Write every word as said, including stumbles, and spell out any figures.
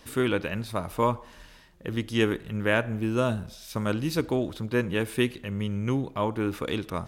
føler et ansvar for, at vi giver en verden videre, som er lige så god som den, jeg fik af mine nu afdøde forældre.